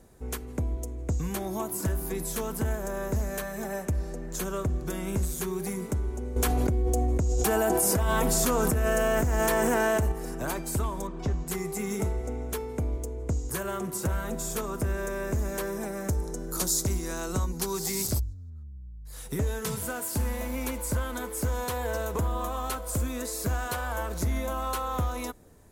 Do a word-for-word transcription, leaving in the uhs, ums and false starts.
موهات سفید شده چرا به این زودی؟ دلت تنگ شده عکسامو که دیدی دلم تنگ شده کاشکی الان بودی. یه روز از شیطنت با توی شهر جیای